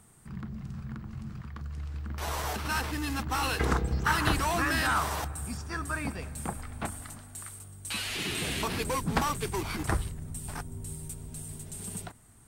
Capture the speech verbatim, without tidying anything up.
Assassin in the palace! I need all men! Down. He's still breathing. Possible multiple shoots.